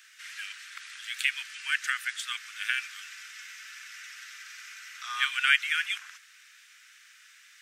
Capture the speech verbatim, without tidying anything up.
You came up on my traffic stop with a handgun. Um, you have an I D on you?